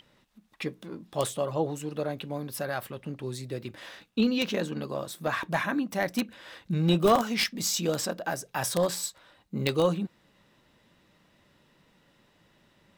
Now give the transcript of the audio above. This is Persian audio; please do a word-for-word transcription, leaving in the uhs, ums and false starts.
که پاسدارها حضور دارن که ما اینو سر افلاطون توضیح دادیم. این یکی از اون نگاه است و به همین ترتیب نگاهش به سیاست از اساس نگاهی